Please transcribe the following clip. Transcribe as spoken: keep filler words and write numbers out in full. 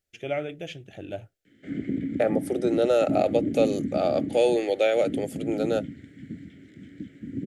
المشكلة عندك ده عشان تحلها. يعني المفروض ان انا ابطل اقاوم واضيع وقت، المفروض ان انا